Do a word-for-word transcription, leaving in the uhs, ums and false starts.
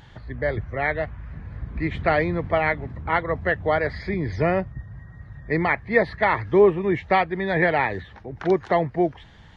Cibele Fraga, que está indo para a agropecuária Cinzan, em Matias Cardoso, no estado de Minas Gerais. O ponto está um pouco